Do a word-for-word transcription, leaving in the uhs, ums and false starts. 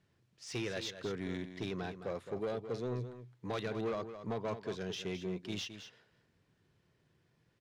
széles körű témákkal foglalkozunk, magyarul a maga a közönségünk is